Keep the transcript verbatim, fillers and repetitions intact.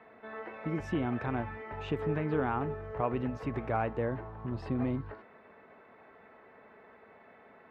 You can see I'm kind of shifting things around. Probably didn't see the guide there, I'm assuming.